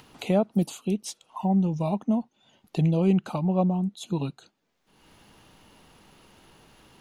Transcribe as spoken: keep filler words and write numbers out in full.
kehrt mit Fritz Arno Wagner, dem neuen Kameramann, zurück.